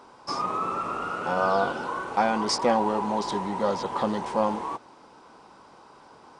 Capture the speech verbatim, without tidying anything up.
Uh, I understand where most of you guys are coming from.